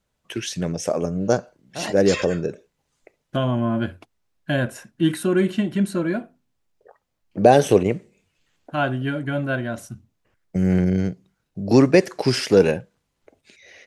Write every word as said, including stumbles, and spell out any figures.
Türk sineması alanında bir şeyler yapalım dedim. Tamam abi. Evet. İlk soruyu kim, kim soruyor? Ben sorayım. Hadi gö- gönder gelsin. Hmm, Gurbet Kuşları